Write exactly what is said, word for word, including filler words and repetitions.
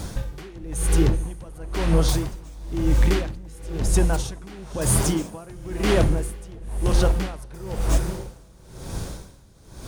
Вылезти, не по закону жить и грех нести. Все наши глупости, порывы ревности ложат нас в гроб.